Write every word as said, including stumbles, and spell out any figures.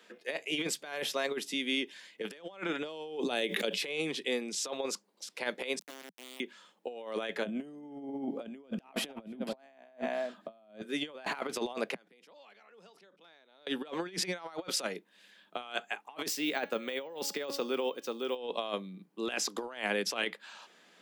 even Spanish language T V, if they wanted to know like a change in someone's campaign or like a new a new adoption of a new plan, uh, you know, that happens along the campaign trail. Oh, I got a new healthcare plan. Uh, I'm releasing it on my website. Uh, obviously, at the mayoral scale, it's a little it's a little um, less grand. It's like,